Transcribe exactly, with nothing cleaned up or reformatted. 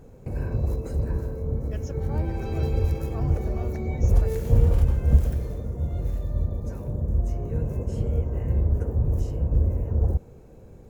It's a private club for only the most respectable. 정치연치네, 정치.